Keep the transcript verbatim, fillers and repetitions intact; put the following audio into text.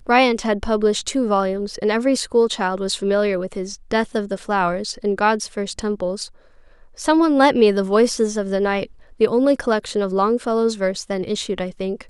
Bryant had published two volumes, and every schoolchild was familiar with his Death of the Flowers and God's First Temples. Someone lent me The Voices of the Night, the only collection of Longfellow's verse then issued, I think.